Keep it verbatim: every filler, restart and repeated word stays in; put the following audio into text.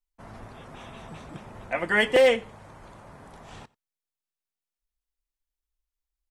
Have a great day!